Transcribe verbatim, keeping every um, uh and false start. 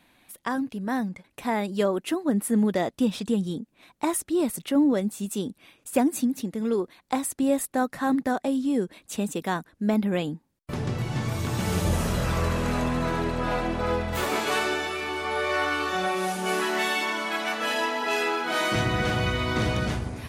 On Demand 看有中文字幕的电视电影 S B S 中文集锦，详情请登录 s b s dot com dot a u 前斜杠 mentoring。